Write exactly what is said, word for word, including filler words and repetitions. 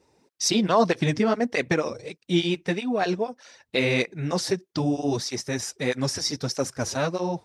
Sí, no, definitivamente, pero eh, y te digo algo, eh, no sé tú si estés, eh, no sé si tú estás casado